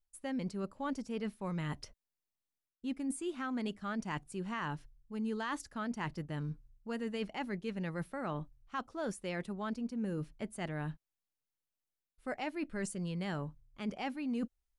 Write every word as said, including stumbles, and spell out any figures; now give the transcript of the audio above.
them into a quantitative format. You can see how many contacts you have, when you last contacted them, whether they've ever given a referral, how close they are to wanting to move, et cetera. For every person you know, and every new